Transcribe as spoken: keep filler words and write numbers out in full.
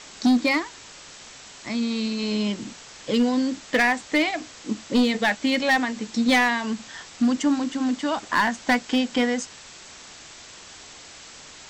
mantequilla eh, en un traste y batir la mantequilla mucho, mucho, mucho hasta que quede